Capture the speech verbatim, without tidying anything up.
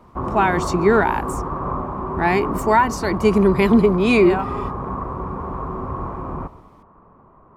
pliers to your eyes, right? Before I start digging around in you. Yeah.